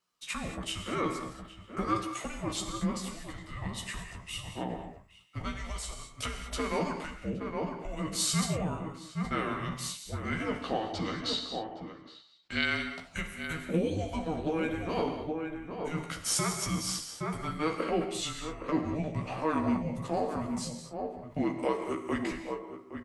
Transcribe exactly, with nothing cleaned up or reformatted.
true, which it is, and that's pretty much the best we can do as troopers. Oh. And then you listen to ten other people who have similar narratives, where they have context, and if, if all of them are lining up, you have consensus, and then that helps you have a little bit higher level of confidence. But I, I, I, I